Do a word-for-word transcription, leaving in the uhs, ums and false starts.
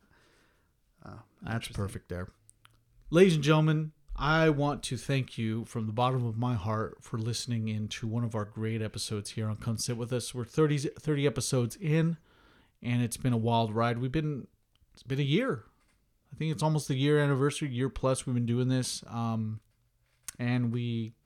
Uh, That's perfect there. Ladies and gentlemen, I want to thank you from the bottom of my heart for listening in to one of our great episodes here on Come Sit With Us. We're thirty, thirty episodes in, and it's been a wild ride. We've been, it's been a year. I think it's almost a year anniversary, year plus we've been doing this. Um, and we